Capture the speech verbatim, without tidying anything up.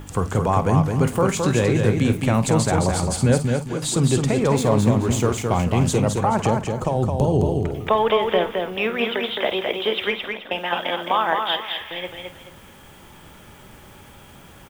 for kebabbing, but first today, the Beef Council's Allison Smith with some details on new research findings in a project called BOLD. BOLD is a new research study that just recently came out in March.